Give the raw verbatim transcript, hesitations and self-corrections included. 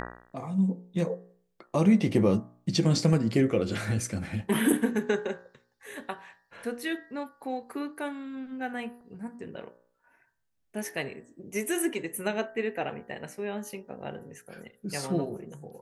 あの、いや、歩いていけば一番下まで行けるからじゃないですかね。あ、途中のこう空間がない、なんて言うんだろう。確かに、地続きでつながってるからみたいな、そういう安心感があるんですかね。山登りその方が。